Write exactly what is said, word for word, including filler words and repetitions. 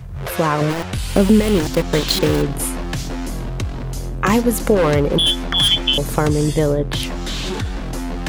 flower of many different shades. I was born in a farming village.